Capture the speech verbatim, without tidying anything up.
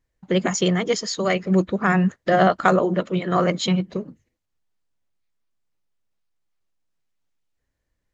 aplikasiin aja sesuai kebutuhan da- kalau udah punya knowledge-nya itu.